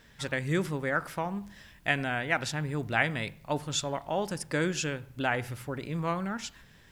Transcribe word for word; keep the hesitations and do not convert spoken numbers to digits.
We hebben er heel veel werk van en uh, ja, daar zijn we heel blij mee. Overigens zal er altijd keuze blijven voor de inwoners.